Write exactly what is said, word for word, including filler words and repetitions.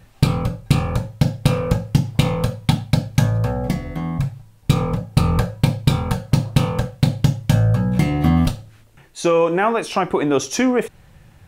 So now let's try putting those two riffs